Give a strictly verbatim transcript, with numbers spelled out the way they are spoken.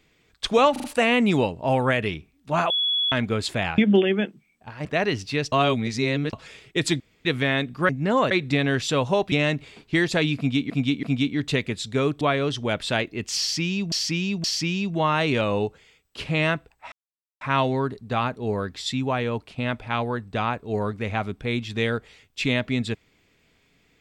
twelfth annual already. Wow, time goes fast. Can you believe it? I, that is just oh, museum. It's a great event, great no, great dinner. So hope again. Here's how you can get your can get you can get your tickets. Go to C Y O's website. It's c c c y o camp howard dot org. C Y O camp howard dot org. They have a page there. Champions of